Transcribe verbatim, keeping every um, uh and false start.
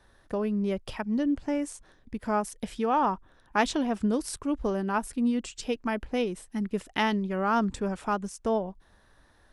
going near Camden Place? Because if you are, I shall have no scruple in asking you to take my place and give Anne your arm to her father's door."